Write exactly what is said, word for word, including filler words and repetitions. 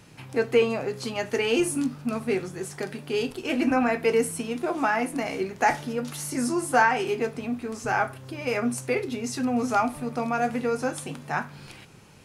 Eu tenho, eu tinha três novelos desse cupcake, ele não é perecível, mas, né, ele tá aqui, eu preciso usar ele, eu tenho que usar, porque é um desperdício não usar um fio tão maravilhoso assim, tá?